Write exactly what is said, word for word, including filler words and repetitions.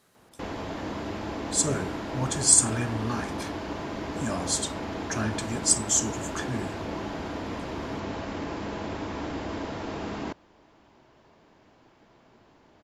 "So, what is Salem like?" he asked, trying to get some sort of clue.